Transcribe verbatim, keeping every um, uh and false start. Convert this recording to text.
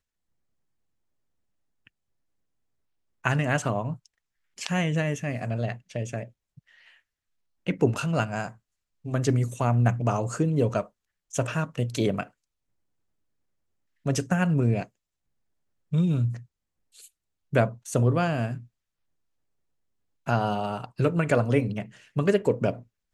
อาร์หนึ่งอาร์สองใช่ใช่ใช่อันนั้นแหละใช่ใช่ไอ้ปุ่มข้างหลังอ่ะมันจะมีความหนักเบาขึ้นเกี่ยวกับสภาพในเกมอ่ะมันจะต้านมืออ่ะอืมแบบสมมุติว่าอ่ารถมันกำลังเร่งอย่างเงี้ยมันก็จะกดแบบ